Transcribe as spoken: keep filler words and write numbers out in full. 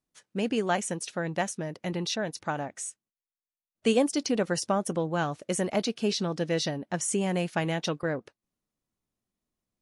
may be licensed for investment and insurance products. The Institute of Responsible Wealth is an educational division of C N A Financial Group.